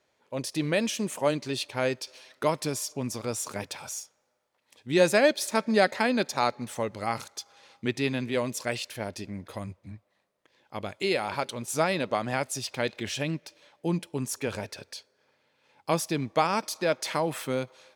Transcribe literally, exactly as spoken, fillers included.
und die Menschenfreundlichkeit Gottes, unseres Retters. Wir selbst hatten ja keine Taten vollbracht, mit denen wir uns rechtfertigen konnten. Aber er hat uns seine Barmherzigkeit geschenkt und uns gerettet. Aus dem Bad der Taufe